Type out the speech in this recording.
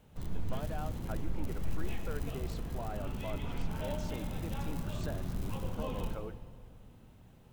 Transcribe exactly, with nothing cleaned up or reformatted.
To find out how you can get a free thirty day supply on bundles and save fifteen percent with the promo code